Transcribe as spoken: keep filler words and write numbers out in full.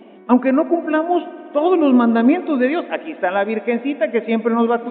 Aunque no cumplamos todos los mandamientos de Dios, aquí está la Virgencita que siempre nos va a